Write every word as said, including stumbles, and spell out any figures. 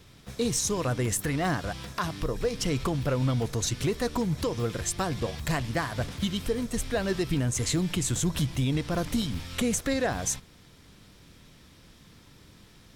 Es hora de estrenar. Aprovecha y compra una motocicleta con todo el respaldo, calidad y diferentes planes de financiación que Suzuki tiene para ti. ¿Qué esperas?